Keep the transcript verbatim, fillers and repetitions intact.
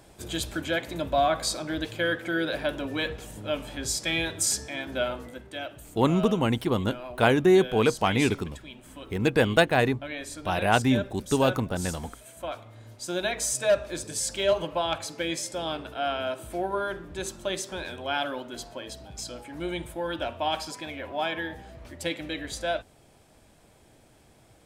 Just projecting a box under the character that had the width of his stance and um, the depth. ഒൻപത് മണിക്ക് വന്ന് കഴുതയെ പോലെ പണിയെടുക്കുന്നു. എന്നിട്ട് എന്താ കാര്യം? പരാതിയും കുത്തുവാക്കും തന്നെ നമുക്ക്. So the next step is to scale the box based on uh, forward displacement and lateral displacement. So if you're moving forward, that box is going to get wider. If you're taking bigger steps.